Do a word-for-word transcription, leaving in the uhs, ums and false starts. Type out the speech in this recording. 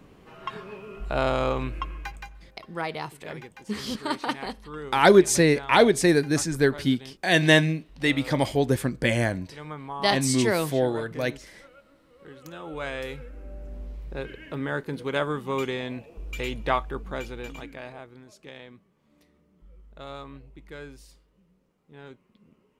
Um, right after. I would say I would say that this is their peak, and then they become a whole different band. You know, my mom That's and move true. forward. Like, there's no way that Americans would ever vote in a doctor president like I have in this game, um, because you know